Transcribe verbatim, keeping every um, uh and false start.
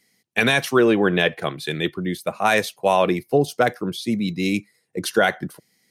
And that's really where Ned comes in. They produce the highest quality, full spectrum C B D extracted from